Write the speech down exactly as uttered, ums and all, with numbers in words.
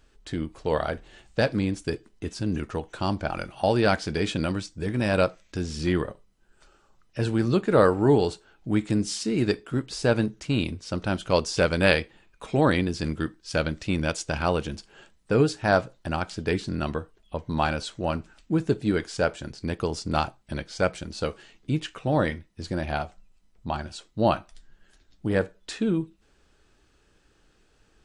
to chloride, that means that it's a neutral compound, and all the oxidation numbers, they're going to add up to zero. As we look at our rules, we can see that group seventeen, sometimes called seven A, chlorine is in group seventeen, that's the halogens. Those have an oxidation number of minus one with a few exceptions. Nickel's not an exception. So each chlorine is going to have minus one. We have two